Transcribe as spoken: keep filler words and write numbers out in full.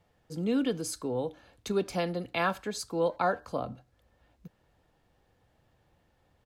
new to the school to attend an after-school art club.